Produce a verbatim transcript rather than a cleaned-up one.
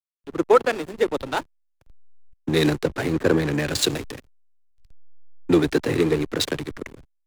ఇప్పుడు కోర్టు దాన్ని నిజం చేయబోతుందా? నేనంత భయంకరమైన నేరస్తునైతే నువ్వింత ధైర్యంగా ఈ ప్రశ్న అడిగిపోయావు.